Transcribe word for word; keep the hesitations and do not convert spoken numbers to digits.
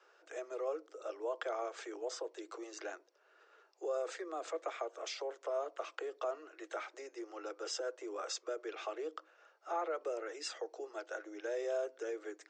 إيميرالد الواقعة في وسط كوينزلاند. وفيما فتحت الشرطة تحقيقا لتحديد ملابسات وأسباب الحريق، أعرب رئيس حكومة الولاية ديفيد